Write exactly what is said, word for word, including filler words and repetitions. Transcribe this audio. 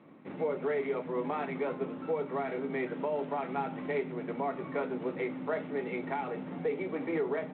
Sports Radio for reminding us of the sports writer who made the bold prognostication when DeMarcus Cousins was a freshman in college that he would be arrested.